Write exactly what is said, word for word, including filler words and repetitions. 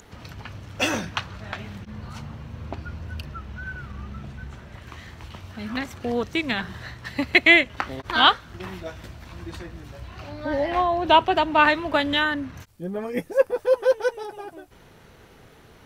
Ay, nice puting ah. Ha? Ganda. Yung design nila. Oo, dapat ang bahay mo ganyan. Yun naman isa.